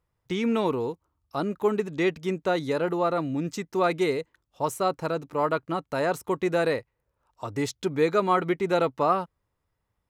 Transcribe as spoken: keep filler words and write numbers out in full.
ಟೀಮ್ನೋರು ಅನ್ಕೊಂಡಿದ್ ಡೇಟ್ಗಿಂತ ಎರಡ್ ವಾರ ಮುಂಚಿತ್ವಾಗೇ ಹೊಸಾ ಥರದ್ ಪ್ರಾಡಕ್ಟ್ನ ತಯಾರ್ಸ್ಕೊಟ್ಟಿದಾರೆ, ಅದೆಷ್ಟ್ ಬೇಗ ಮಾಡ್ಬಿಟಿದಾರಪ್ಪ!